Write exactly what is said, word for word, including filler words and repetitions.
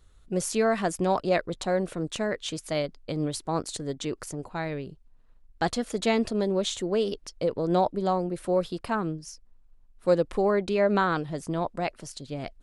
"Monsieur has not yet returned from church," she said, in response to the Duke's inquiry. "But if the gentlemen wish to wait, it will not be long before he comes, for the poor dear man has not breakfasted yet."